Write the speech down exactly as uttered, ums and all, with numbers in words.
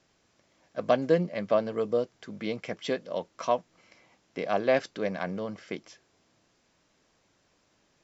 abandoned and vulnerable to being captured or culled, they are left to an unknown fate.